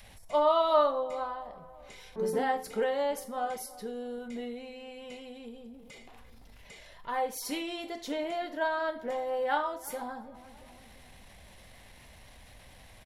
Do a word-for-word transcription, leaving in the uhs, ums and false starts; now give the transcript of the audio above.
Oh, why? 'Cause that's Christmas to me. I see the children play outside.